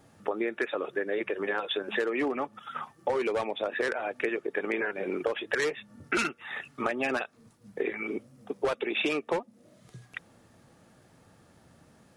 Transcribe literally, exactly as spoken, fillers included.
correspondientes a los D N I terminados en cero y uno. Hoy lo vamos a hacer a aquellos que terminan en dos y tres, mañana en cuatro y cinco,